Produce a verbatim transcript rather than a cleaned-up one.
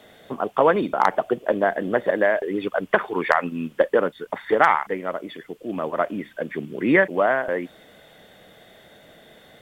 القوانين. أعتقد أن المسألة يجب أن تخرج عن دائرة الصراع بين رئيس الحكومة ورئيس الجمهورية و